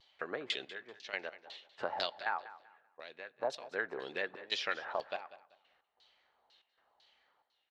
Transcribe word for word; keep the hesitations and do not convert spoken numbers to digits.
information. They're just trying to, to help out, right? That, that's all they're doing. They're, they're just trying to help out.